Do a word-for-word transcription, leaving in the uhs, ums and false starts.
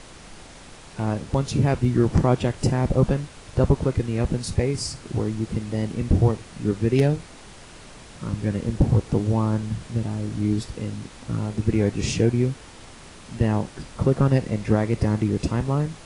Uh, once you have the, your project tab open, double click in the open space where you can then import your video. I'm going to import the one that I used in uh, the video I just showed you. Now click on it and drag it down to your timeline.